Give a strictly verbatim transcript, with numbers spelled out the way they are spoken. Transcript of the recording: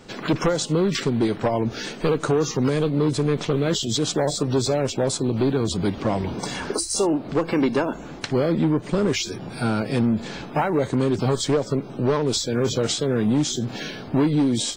Depressed moods can be a problem. And, of course, romantic moods and inclinations, just loss of desires, loss of libido is a big problem. So what can be done? Well, you replenish it. Uh, and I recommend at the Hotze Health and Wellness Center, as our center in Houston, we use